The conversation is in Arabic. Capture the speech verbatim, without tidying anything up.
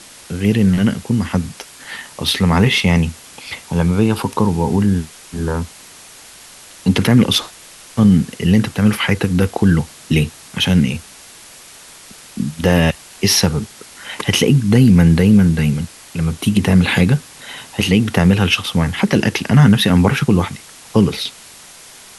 غير ان انا اكون مع حد. اصل معلش يعني، لما باجي افكر وبقول ال- انت بتعمل اصلا اللي انت بتعمله في حياتك ده كله ليه؟ عشان ايه؟ ده ايه السبب؟ هتلاقيك دايما دايما دايما لما بتيجي تعمل حاجة، هتلاقيك بتعملها لشخص معين. حتى الاكل، انا عن نفسي انا ما بعرفش اكل لوحدي خالص.